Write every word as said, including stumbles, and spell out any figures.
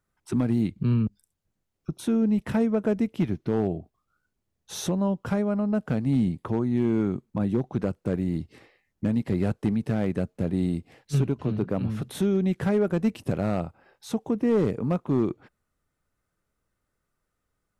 つまり、うん、普通に会話ができると、その会話の中にこういう、まあ、欲だったり、何かやってみたいだったりすることが、普通に会話ができたら、そこでうまく